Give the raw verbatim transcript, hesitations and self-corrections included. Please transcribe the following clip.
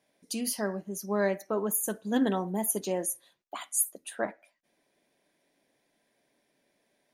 seduce her with his words, but with subliminal messages. That's the trick.